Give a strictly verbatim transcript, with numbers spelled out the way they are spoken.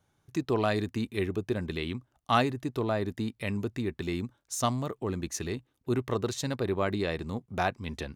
ആയിരത്തി തൊള്ളായിരത്തി എഴുപത്തിരണ്ടിലെയും ആയിരത്തി തൊള്ളായിരത്തി എൺപത്തിയെട്ടിലെയും സമ്മർ ഒളിമ്പിക്സിലെ ഒരു പ്രദർശന പരിപാടിയായിരുന്നു ബാഡ്മിന്റൺ.